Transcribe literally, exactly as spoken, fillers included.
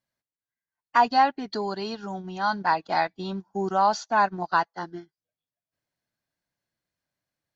اگر به دوره رومیان برگردیم هوراست در مقدمه.